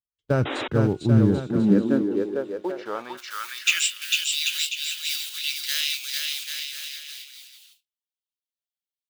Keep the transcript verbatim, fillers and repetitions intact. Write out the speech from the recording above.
Штатского университета ученый.